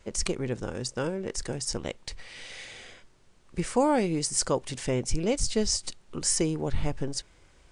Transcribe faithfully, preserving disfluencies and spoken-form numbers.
Let's get rid of those though. Let's go select. Before I use the Sculpted Fancy, let's just see what happens.